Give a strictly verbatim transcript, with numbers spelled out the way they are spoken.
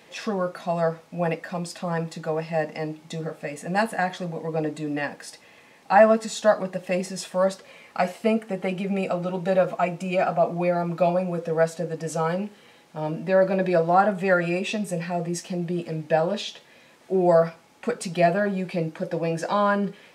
truer color when it comes time to go ahead and do her face. And that's actually what we're going to do next. I like to start with the faces first. I think that they give me a little bit of idea about where I'm going with the rest of the design. Um, there are going to be a lot of variations in how these can be embellished or put together. You can put the wings on,